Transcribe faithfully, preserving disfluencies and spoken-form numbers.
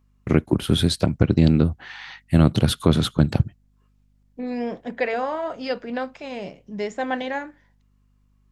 recursos se están perdiendo en otras cosas. Cuéntame. Mm, creo y opino que de esa manera